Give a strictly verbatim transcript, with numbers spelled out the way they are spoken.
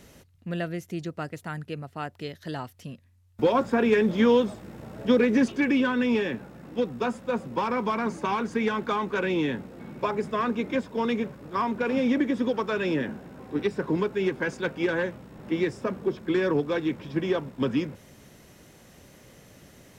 मुलविस थी जो पाकिस्तान के मफाद के खिलाफ थीं। बहुत सारी एनजीओज जो रजिस्टर्ड यहाँ नहीं है, वो दस दस बारह बारह साल से यहाँ काम कर रही हैं। पाकिस्तान के किस कोने के काम कर रही हैं ये भी किसी को पता नहीं है। तो इस हुकूमत ने ये फैसला किया है कि ये सब कुछ क्लियर होगा, ये खिचड़ी अब मजीद